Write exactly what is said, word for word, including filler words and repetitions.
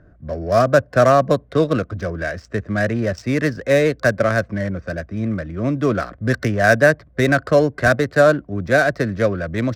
بوابة ترابط تغلق جولة استثمارية سيريز A قدرها اثنين وثلاثين مليون دولار بقيادة بيناكل كابيتال، وجاءت الجولة بمشاركة